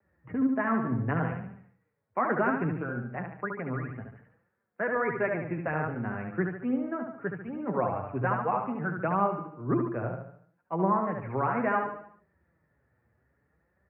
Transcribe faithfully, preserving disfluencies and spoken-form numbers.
two thousand nine. As far as I'm concerned, that's freaking recent. February second, two thousand nine, Christine, Christine Ross was out walking her dog, Ruka, along a dried-out